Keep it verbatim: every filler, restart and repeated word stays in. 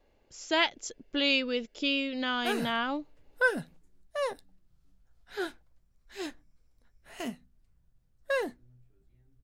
Set blue with Q nine now.